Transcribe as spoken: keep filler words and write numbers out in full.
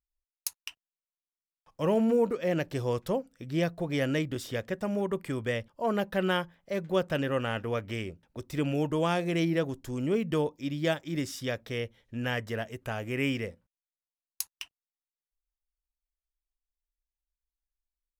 Oro mundu ena kihoto gia kugia na indo ciake ta mundu kiumbe ona kana egwataniro na andu angi. Gutire mundu wagiriire gutunywo indo iria iri ciake na njira itagiriire.